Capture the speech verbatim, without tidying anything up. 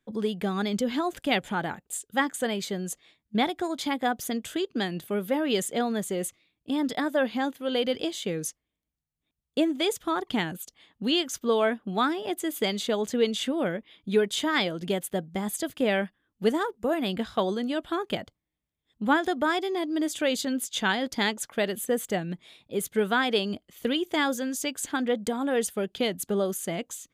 probably gone into healthcare products, vaccinations, medical checkups, and treatment for various illnesses and other health-related issues. In this podcast, we explore why it's essential to ensure your child gets the best of care without burning a hole in your pocket. While the Biden administration's child tax credit system is providing three thousand six hundred dollars for kids below six